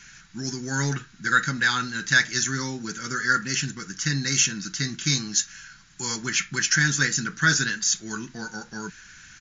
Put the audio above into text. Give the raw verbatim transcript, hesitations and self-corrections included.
rule the world. They're going to come down and attack Israel with other Arab nations, but the ten nations, the ten kings, uh, which which translates into presidents or or, or, or